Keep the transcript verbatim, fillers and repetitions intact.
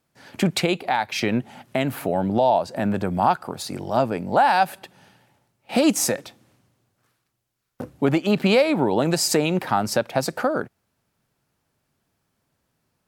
to take action and form laws. And the democracy-loving left hates it. With the E P A ruling, the same concept has occurred.